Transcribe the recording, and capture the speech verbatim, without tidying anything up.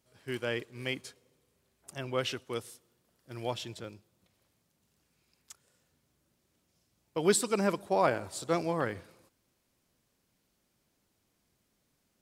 who they meet and worship with in Washington. But we're still going to have a choir, so don't worry.